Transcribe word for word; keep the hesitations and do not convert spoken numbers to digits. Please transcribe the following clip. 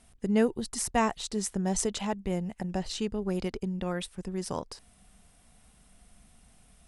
The note was dispatched as the message had been, and Bathsheba waited indoors for the result.